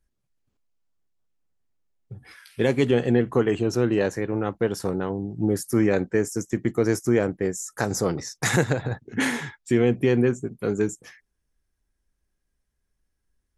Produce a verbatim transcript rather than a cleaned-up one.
Mira que yo en el colegio solía ser una persona, un, un estudiante, estos típicos estudiantes canzones. ¿Sí me entiendes? Entonces,